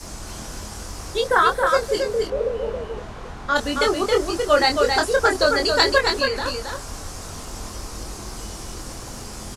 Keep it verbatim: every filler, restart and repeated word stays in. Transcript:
ఇంకా ఆ బిడ్డ ఊపిరి తీసుకోవడానికి కష్టపడుతోందని కనిపించట్లేదా?